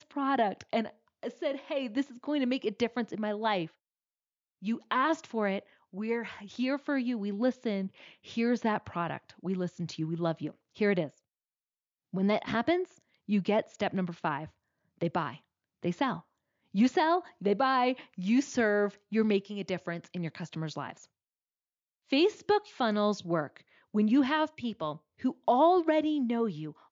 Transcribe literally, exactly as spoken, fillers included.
product and said, hey, this is going to make a difference in my life. You asked for it. We're here for you. We listened. Here's that product. We listen to you. We love you. Here it is. When that happens, you get step number five. They buy. They sell. You sell, they buy, you serve, you're making a difference in your customers' lives. Facebook funnels work when you have people who already know you,